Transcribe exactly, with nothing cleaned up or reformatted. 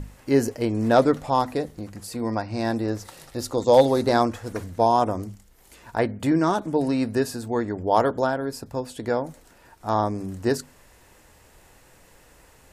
is another pocket. You can see where my hand is. This goes all the way down to the bottom. I do not believe this is where your water bladder is supposed to go. Um, this